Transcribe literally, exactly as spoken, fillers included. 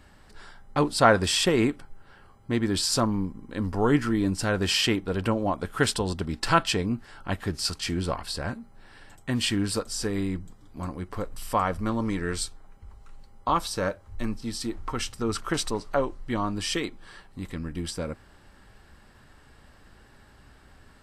outside of the shape. Maybe there's some embroidery inside of the shape that I don't want the crystals to be touching. I could choose offset and choose, let's say, why don't we put five millimeters offset, and you see it pushed those crystals out beyond the shape. You can reduce that.